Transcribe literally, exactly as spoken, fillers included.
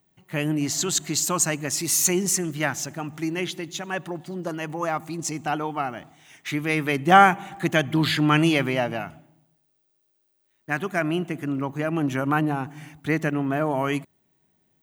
că în Iisus Hristos ai găsit sens în viață, că împlinește cea mai profundă nevoie a ființei tale umane și vei vedea câtă dușmănie vei avea. Mi-aduc aminte când locuiam în Germania, prietenul meu,